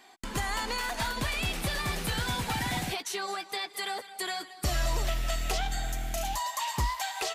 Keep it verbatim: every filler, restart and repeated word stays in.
You with that do do do do.